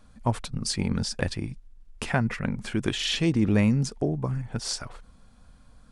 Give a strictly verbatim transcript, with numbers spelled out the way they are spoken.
I often see Miss Etty cantering through the shady lanes all by herself.